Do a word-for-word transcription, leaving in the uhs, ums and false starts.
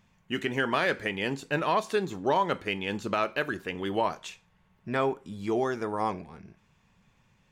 You can hear my opinions and Austin's wrong opinions about everything we watch. No, you're the wrong one.